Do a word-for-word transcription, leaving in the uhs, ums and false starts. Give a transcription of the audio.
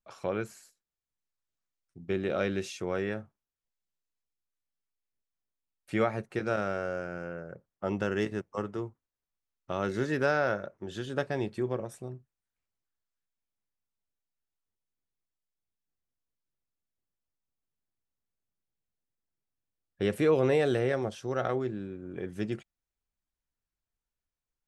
خالص. بيلي ايليش شوية. في واحد كده اندر ريتد برضو. اه جوجي ده، مش جوجي ده كان يوتيوبر اصلا. هي في اغنية اللي هي مشهورة قوي ال- الفيديو كليب.